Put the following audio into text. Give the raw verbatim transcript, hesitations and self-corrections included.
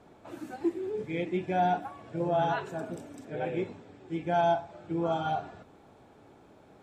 Oke, tiga, dua, satu. Sekali lagi. Tiga, dua,